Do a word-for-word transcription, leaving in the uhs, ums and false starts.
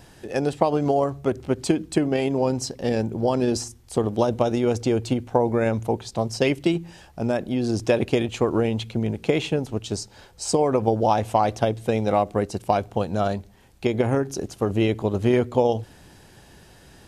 And there's probably more, but, but two, two main ones, and one is sort of led by the U S D O T program focused on safety, and that uses dedicated short-range communications, which is sort of a Wi-Fi type thing that operates at five point nine gigahertz. It's for vehicle-to-vehicle.